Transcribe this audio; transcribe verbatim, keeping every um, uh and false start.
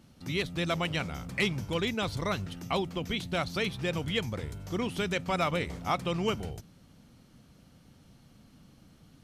diez de la mañana, en Colinas Ranch, autopista seis de noviembre, cruce de Panamé, Hato Nuevo.